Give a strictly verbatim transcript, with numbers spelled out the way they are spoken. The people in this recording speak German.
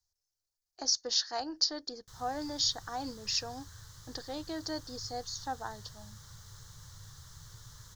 Es beschränkte die polnische Einmischung und regelte die Selbstverwaltung.